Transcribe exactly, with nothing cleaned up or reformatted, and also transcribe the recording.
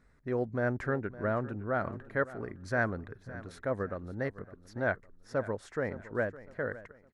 The old man turned it round and round, carefully examined it, and discovered on the nape of its neck several strange red characters.